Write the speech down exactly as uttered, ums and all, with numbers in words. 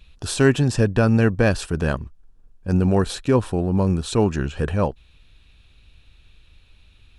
The surgeons had done their best for them, and the more skillful among the soldiers had helped.